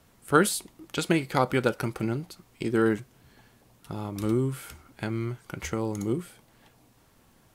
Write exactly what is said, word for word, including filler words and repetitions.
First, just make a copy of that component, either uh, move, M, control, and move.